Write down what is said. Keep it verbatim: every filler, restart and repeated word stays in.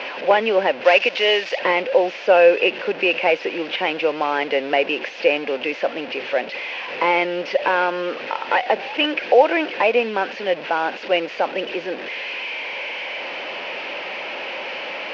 One, you'll have breakages, and also it could be a case that you'll change your mind and maybe extend or do something different. And um, I, I think ordering eighteen months in advance when something isn't